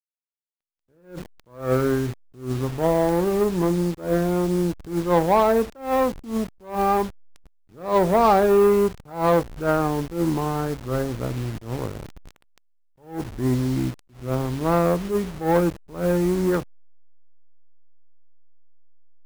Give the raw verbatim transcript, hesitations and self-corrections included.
First to the ballroom and then to the White House, and from the White House down to my grave, and you know it. Oh, beat the lovely boys play.